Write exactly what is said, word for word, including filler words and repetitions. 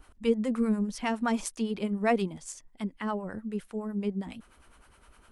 Bid the grooms have my steed in readiness an hour before midnight.